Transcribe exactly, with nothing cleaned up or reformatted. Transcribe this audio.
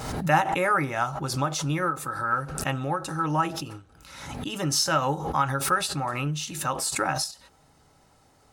That area was much nearer for her and more to her liking. Even so, on her first morning, she felt stressed.